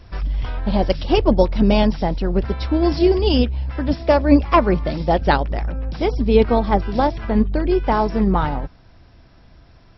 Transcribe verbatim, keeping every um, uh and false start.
It has a capable command center with the tools you need for discovering everything that's out there. This vehicle has less than thirty thousand miles.